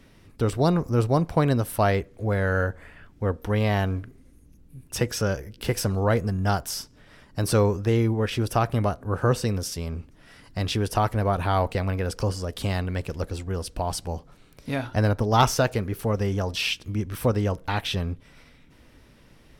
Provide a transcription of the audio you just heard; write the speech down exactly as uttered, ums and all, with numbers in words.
There's one there's one point in the fight where where Brienne takes a kicks him right in the nuts, and so they were she was talking about rehearsing the scene, and she was talking about how okay I'm gonna get as close as I can to make it look as real as possible. Yeah. And then at the last second before they yelled sh- before they yelled action,